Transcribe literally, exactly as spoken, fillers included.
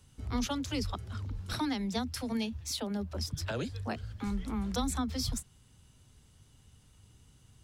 On chante tous les trois. Après, on aime bien tourner sur nos postes. Ah oui ? Ouais, on, on danse un peu sur